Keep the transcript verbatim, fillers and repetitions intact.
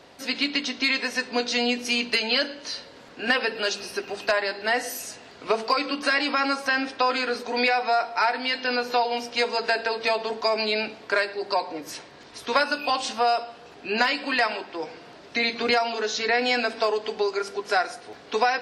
Светите четиридесет мъченици и денят неведнъж ще се повтаря днес, в който цар Иван Асен втори разгромява армията на солунския владетел Теодор Комнин край Клокотница. С това започва най-голямото териториално разширение на Второто българско царство. Това е